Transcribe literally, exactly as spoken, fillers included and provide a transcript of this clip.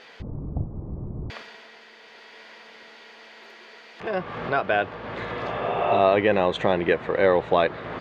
Yeah, not bad. Uh, again, I was trying to get for Aeroflight.